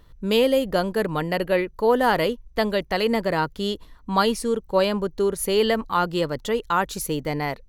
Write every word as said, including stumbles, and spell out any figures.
மேலை கங்கர் மன்னர்கள் கோலாரை தங்கள் தலைநகராக்கி, மைசூர், கோயம்புத்தூர், சேலம் ஆகியவற்றை ஆட்சி செய்தனர்.